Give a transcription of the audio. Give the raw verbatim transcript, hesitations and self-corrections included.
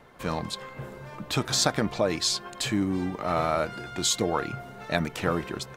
films took a second place to uh, the story and the characters.